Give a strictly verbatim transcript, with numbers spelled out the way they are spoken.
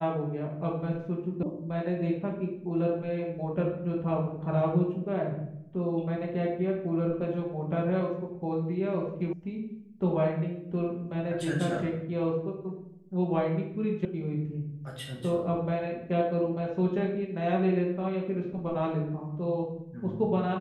खराब हो गया। अब मैं सोचूंगा, मैंने देखा कि कूलर में मोटर जो था वो खराब हो चुका है। तो मैंने क्या किया, कूलर का जो मोटर है उसको खोल दिया, उसकी थी तो वाइंडिंग, तो मैंने अच्छा देखा, अच्छा चेक किया उसको, तो वो वाइंडिंग पूरी जली हुई थी। अच्छा तो अच्छा। अब मैंने क्या करूं, मैं सोचा कि नया ले लेता हूँ या फिर उसको बना लेता हूँ। तो हम्म। उसको बनाने